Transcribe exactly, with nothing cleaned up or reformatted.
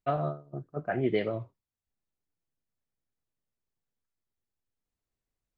có có cảnh gì đẹp không?